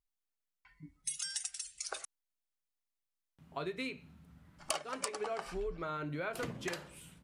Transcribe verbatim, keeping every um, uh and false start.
Aditi, I can't think without food, man. Do you have some chips?